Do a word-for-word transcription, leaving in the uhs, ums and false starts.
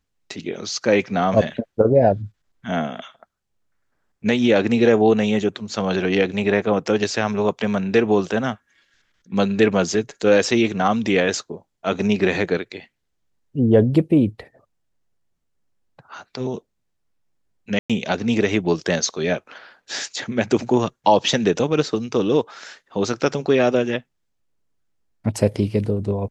ठीक है, उसका एक नाम है। ऑप्शन दोगे आप? हाँ। नहीं, ये अग्निग्रह वो नहीं है जो तुम समझ रहे हो। ये अग्निग्रह का मतलब जैसे हम लोग अपने मंदिर बोलते हैं ना, मंदिर मस्जिद, तो ऐसे ही एक नाम दिया है इसको, अग्निग्रह करके। यज्ञपीठ। हाँ, तो नहीं, अग्निग्रह ही बोलते हैं इसको यार। जब मैं तुमको ऑप्शन देता हूँ, पहले सुन तो लो, हो सकता है तुमको याद आ जाए। अच्छा ठीक है, दो दो